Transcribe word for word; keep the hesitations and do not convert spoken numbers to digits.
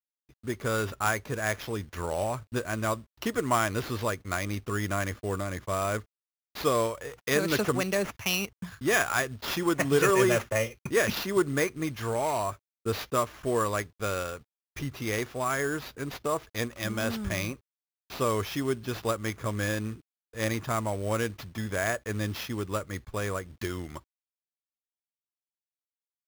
because I could actually draw. And now, keep in mind, this is like ninety-three, ninety-four, ninety-five. So in so it's the just com- Windows Paint. Yeah, I she would literally. Yeah, she would make me draw the stuff for like the P T A flyers and stuff in M S mm. Paint. So she would just let me come in anytime I wanted to do that, and then she would let me play like Doom.